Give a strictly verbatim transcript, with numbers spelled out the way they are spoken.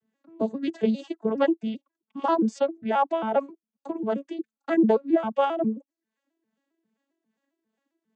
बहुविधैः कुर्वन्ति मांसव्यापारं कुर्वन्ति अण्डव्यापारम्